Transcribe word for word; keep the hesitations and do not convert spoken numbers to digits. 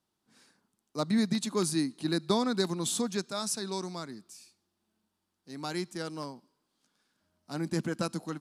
La Bibbia dice così, che le donne devono soggettarsi ai loro mariti. E i mariti hanno, hanno interpretato quel